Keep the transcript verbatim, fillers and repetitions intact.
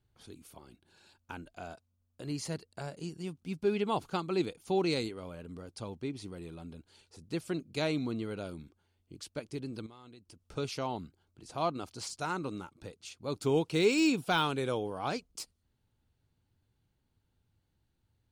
Absolutely fine. And uh, and he said, uh, he, you've booed him off. Can't believe it. forty-eight-year-old Edinburgh told B B C Radio London, it's a different game when you're at home. You're expected and demanded to push on, but it's hard enough to stand on that pitch. Well, Torquay found it all right.